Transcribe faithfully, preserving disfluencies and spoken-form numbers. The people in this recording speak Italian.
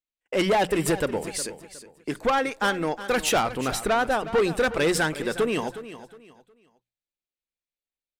e gli altri Z-Boys, i quali hanno tracciato una strada poi intrapresa anche da Tony Hawk